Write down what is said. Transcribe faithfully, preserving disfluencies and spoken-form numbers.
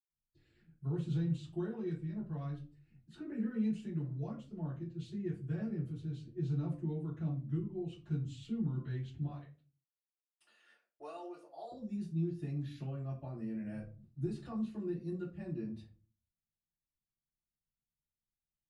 Versus aimed squarely at the enterprise, it's going to be very interesting to watch the market to see if that emphasis is enough to overcome Google's consumer-based might. Well, with all these new things showing up on the internet, this comes from the independent